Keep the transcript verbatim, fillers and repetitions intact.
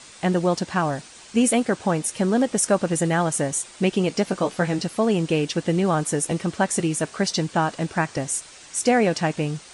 and the will to power. These anchor points can limit the scope of his analysis, making it difficult for him to fully engage with the nuances and complexities of Christian thought and practice. Stereotyping.